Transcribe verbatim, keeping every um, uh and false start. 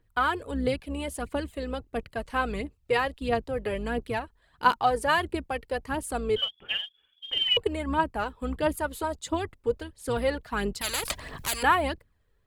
आन उल्लेखनीय सफल फिल्मक पटकथामे प्यार किया तो डरना क्या आ औजार के पटकथा सम्मिलित अछि। फिल्मक निर्माता हुनकर सबसँ छोट पुत्र सोहेल खान छलथि आ नायक